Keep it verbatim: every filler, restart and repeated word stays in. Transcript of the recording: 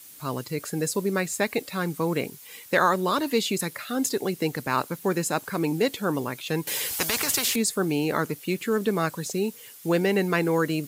politics, and this will be my second time voting. There are a lot of issues I constantly think about before this upcoming midterm election. The biggest issues for me are the future of democracy, women and minority